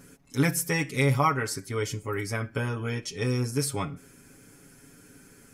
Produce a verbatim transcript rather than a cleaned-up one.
Let's take a harder situation, for example, which is this one.